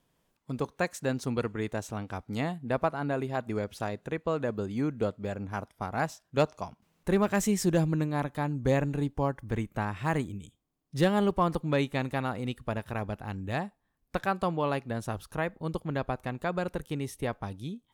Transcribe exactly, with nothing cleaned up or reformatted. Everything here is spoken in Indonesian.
Untuk teks dan sumber berita selengkapnya dapat Anda lihat di website w w w dot bernhard faras dot com. Terima kasih sudah mendengarkan Bern Report berita hari ini. Jangan lupa untuk membagikan kanal ini kepada kerabat Anda, tekan tombol like dan subscribe untuk mendapatkan kabar terkini setiap pagi,